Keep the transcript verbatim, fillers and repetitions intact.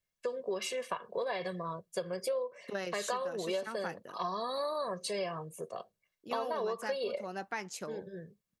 中国是反过来的吗？怎么就对，才刚是的，是五月份？相反的。哦，这样子的。哦，因为我那我们在可以，不同的半球。嗯嗯。